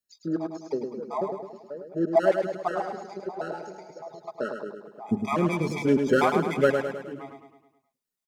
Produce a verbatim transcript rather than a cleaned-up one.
Então,